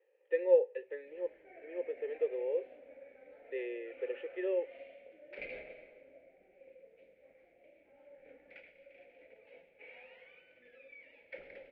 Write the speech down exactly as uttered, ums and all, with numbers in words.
tengo el mismo, mismo pensamiento que vos, de, pero yo quiero...